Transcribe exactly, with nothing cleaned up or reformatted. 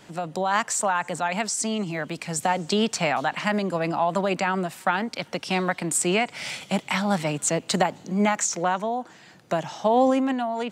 The black slack, as I have seen here, because that detail, that hemming going all the way down the front, if the camera can see it, it elevates it to that next level. But holy manoli,